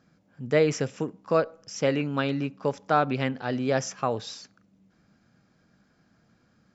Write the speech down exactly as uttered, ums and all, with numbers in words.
there is a food court selling Maili Kofta behind Aliyah's house